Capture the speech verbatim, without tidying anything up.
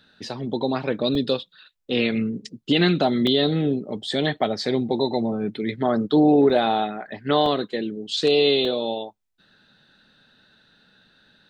quizás un poco más recónditos, eh, tienen también opciones para hacer un poco como de turismo aventura, snorkel, buceo.